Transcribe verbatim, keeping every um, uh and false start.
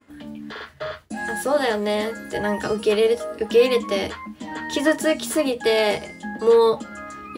そうだよねってなんか受け入れ受け入れて、傷つきすぎてもう